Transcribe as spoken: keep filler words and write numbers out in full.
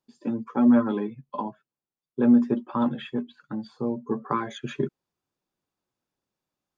consisting primarily of limited partnerships and sole proprietorship.